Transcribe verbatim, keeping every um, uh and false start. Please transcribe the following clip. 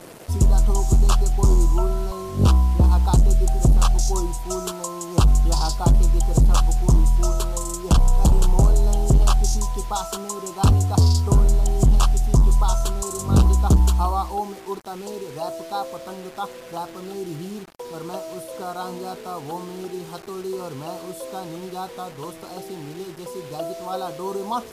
सीधा ठोक देते, कोई रूल नहीं है, यहाँ काटे दिख रहे सब कोई फूल नहीं है, यहाँ काटे दिख रहे सब कोई फूल नहीं है। कहीं मोल नहीं है किसी के पास मेरे गाने का, टोल नहीं है किसी के पास मेरे मांग का, हवाओं में उड़ता मेरे रैप का पतंग का, रैप मेरी हीर और मैं उसका रंग जाता, वो मेरी हथौड़ी और मैं उसका नींद जाता। दोस्त ऐसे मिले जैसे गैजेट वाला डोरेमोन।